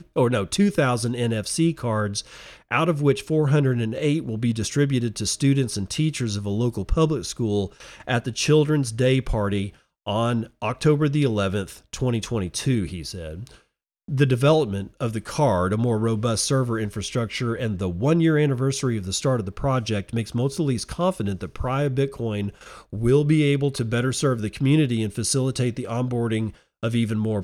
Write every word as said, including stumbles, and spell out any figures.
or no, two thousand N F C cards, out of which four hundred eight will be distributed to students and teachers of a local public school at the Children's Day Party on October the eleventh, twenty twenty-two, he said. The development of the card, a more robust server infrastructure, and the one-year anniversary of the start of the project makes Mozzalis confident that Pariah Bitcoin will be able to better serve the community and facilitate the onboarding of even more